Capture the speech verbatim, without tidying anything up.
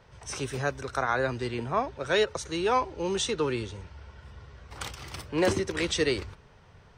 كيفي هاد القرعه اللي راهم دايرينها غير اصليه وماشي دوريجين. الناس اللي تبغي تشري